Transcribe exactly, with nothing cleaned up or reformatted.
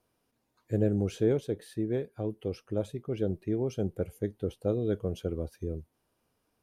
En el museo se exhibe autos clásicos y antiguos en perfecto estado de conservación.